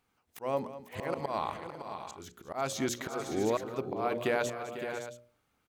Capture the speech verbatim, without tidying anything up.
from Panama. Says, gracias, Kurt. Love the podcast.